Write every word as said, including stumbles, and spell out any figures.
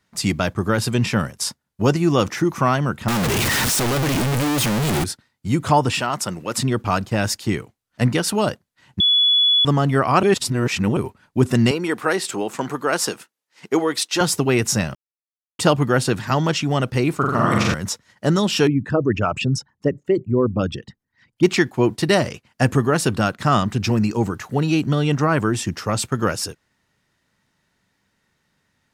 To you by Progressive Insurance. Whether you love true crime or comedy, celebrity interviews or news, you call the shots on what's in your podcast queue. And guess what? Them on your auto listeners with the Name Your Price tool from Progressive. It works just the way it sounds. Tell Progressive how much you want to pay for car insurance, and they'll show you coverage options that fit your budget. Get your quote today at Progressive dot com to join the over twenty-eight million drivers who trust Progressive.